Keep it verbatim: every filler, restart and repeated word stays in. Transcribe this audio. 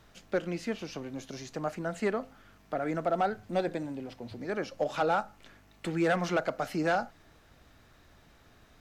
perniciosos sobre nuestro sistema financiero, para bien o para mal, no dependen de los consumidores. Ojalá tuviéramos la capacidad